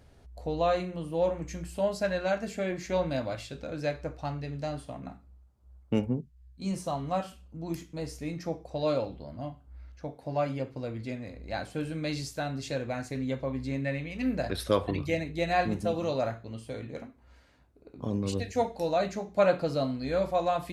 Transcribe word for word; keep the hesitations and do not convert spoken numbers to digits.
kolay mı zor mu? Çünkü son senelerde şöyle bir şey olmaya başladı. Özellikle pandemiden sonra. Hı hı. İnsanlar bu mesleğin çok kolay olduğunu, çok kolay yapılabileceğini, yani sözün meclisten dışarı, ben senin yapabileceğinden eminim de hani Estağfurullah. genel Hı bir hı. tavır olarak bunu söylüyorum. İşte Anladım. çok kolay, çok para kazanılıyor falan